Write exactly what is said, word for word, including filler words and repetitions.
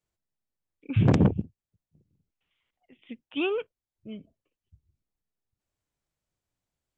ستين.